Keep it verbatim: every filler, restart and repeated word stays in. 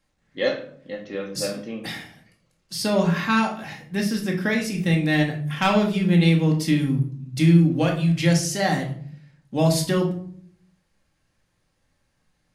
Yep. Yeah, twenty seventeen. So how, this is the crazy thing then, how have you been able to do what you just said while still